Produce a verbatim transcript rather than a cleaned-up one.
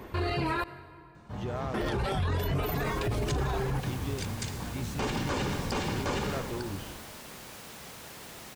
Já encontradouros.